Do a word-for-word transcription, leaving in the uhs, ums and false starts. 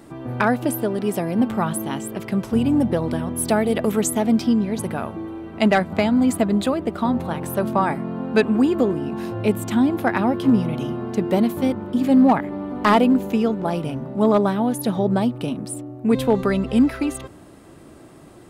Our facilities are in the process of completing the build-out started over seventeen years ago, and our families have enjoyed the complex so far. But we believe it's time for our community to benefit even more. Adding field lighting will allow us to hold night games, which will bring increased